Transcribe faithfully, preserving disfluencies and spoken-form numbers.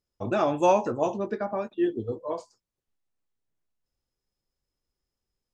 Não, volta, volta o meu pica-pau antigo. Eu gosto.